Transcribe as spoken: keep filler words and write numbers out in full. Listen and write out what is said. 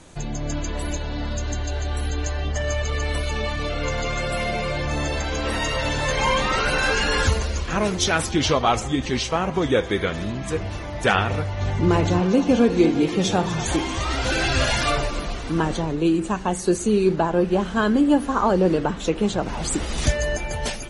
هر آنچه از کشاورزی کشور باید بدانید در مجله رادیویی کشاورزی، مجله تخصصی برای همه فعالان بخش کشاورزی.